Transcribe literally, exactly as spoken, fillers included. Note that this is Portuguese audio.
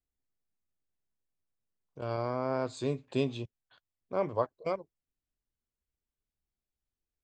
Ah, sim, entendi. Não, bacana.